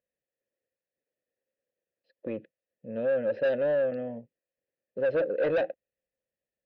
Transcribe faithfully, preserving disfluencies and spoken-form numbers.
Squid. No, no, o sea, no, no. O sea, so- es la,